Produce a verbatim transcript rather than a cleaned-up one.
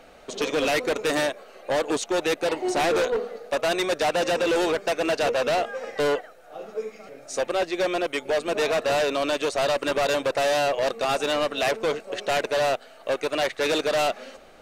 Stage को like करते हैं और उसको देखकर शायद पता नहीं मैं ज्यादा ज्यादा लोगों को इकट्ठा करना चाहता था। तो सपना जी का मैंने बिग बॉस में देखा था, इन्होंने जो सारा अपने बारे में बताया और कहाँ से इन्होंने अपनी लाइफ को स्टार्ट करा और कितना स्ट्रगल करा।